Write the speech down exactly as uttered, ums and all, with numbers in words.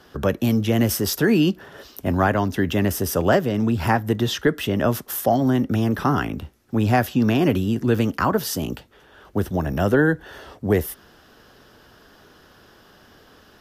But in Genesis three, and right on through Genesis eleven, we have the description of fallen mankind. We have humanity living out of sync with one another, with